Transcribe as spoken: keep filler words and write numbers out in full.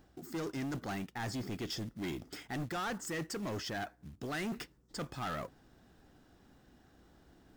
fill in the blank as you think it should read. And God said to Moshe, blank to Paro.